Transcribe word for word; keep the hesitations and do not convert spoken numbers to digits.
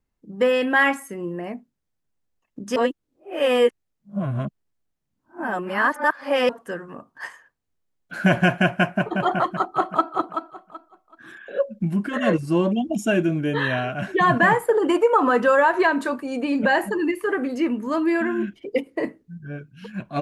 B. Mersin mi? C. E, Hı hı. tamam ya. Da H yoktur mu? Bu kadar zorlamasaydın beni ya. Ya ben sana dedim ama coğrafyam çok iyi değil. Ben sana ne sorabileceğimi bulamıyorum ki. Evet.